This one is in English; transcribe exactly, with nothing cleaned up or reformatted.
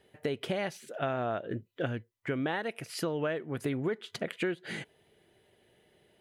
They cast uh, a dramatic silhouette with the rich textures